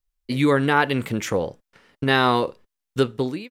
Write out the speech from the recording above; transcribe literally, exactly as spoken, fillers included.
you are not in control. Now, the believer